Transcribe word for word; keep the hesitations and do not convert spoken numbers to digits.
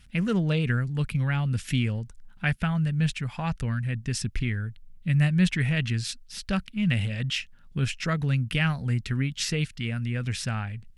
A little later, looking around the field, I found that Mister Hawthorne had disappeared, and that Mister Hedges, stuck in a hedge, was struggling gallantly to reach safety on the other side.